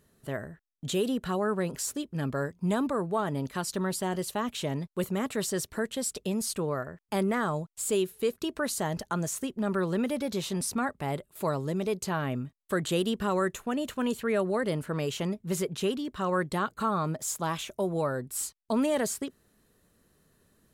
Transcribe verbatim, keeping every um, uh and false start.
There. J D Power ranks Sleep Number number one in customer satisfaction with mattresses purchased in-store. And now, save fifty percent on the Sleep Number Limited Edition Smart Bed for a limited time. For J D Power twenty twenty-three award information, visit j d power dot com slash awards. Only at a Sleep